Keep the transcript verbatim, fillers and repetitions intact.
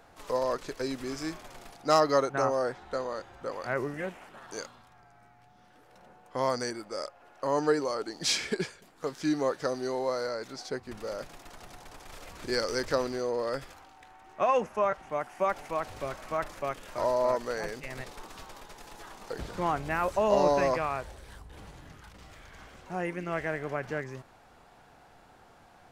Oh, okay. Are you busy? No, I got it. No. Don't worry. Don't worry. Don't worry. All right, we're good? Yeah. Oh, I needed that. Oh, I'm reloading. A few might come your way, eh? Just check your back. Yeah, they're coming your way. Oh, fuck, fuck, fuck, fuck, fuck, fuck, fuck, fuck. Oh, fuck. Man. God damn it. Okay. Come on, now. Oh, oh, thank God. Oh, even though I gotta go by Jugsy.